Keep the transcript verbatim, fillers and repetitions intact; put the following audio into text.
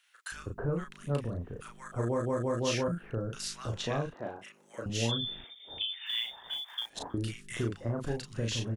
A coat or a blanket. I wore a worn shirt, a slouch hat, and worn shoes gave ample ventilation.